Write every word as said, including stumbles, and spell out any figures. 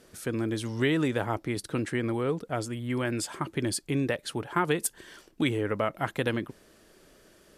Finland is really the happiest country in the world, as the U N's happiness index would have it. We hear about academic